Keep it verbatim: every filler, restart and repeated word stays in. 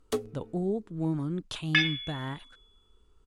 The old woman came back